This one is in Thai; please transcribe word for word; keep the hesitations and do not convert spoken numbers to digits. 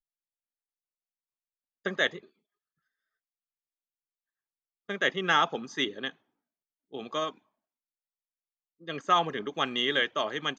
ตั้งแต่ที่ ตั้งแต่ที่น้าผมเสียเนี่ย ผมก็ ยังเศร้ามาถึงทุกวันนี้เลย ต่อให้มัน